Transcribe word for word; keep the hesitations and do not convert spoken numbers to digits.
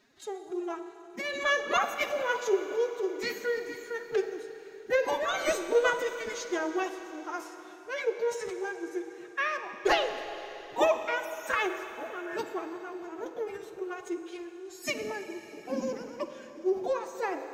Cholula, in my mouth is watching to different, different peoples. Then the one is Bula to finish their wife for us. When you go to the one who say, I'm big. Go outside. Go and look for another one. What do you use Bula to kill? You see the man. You go outside.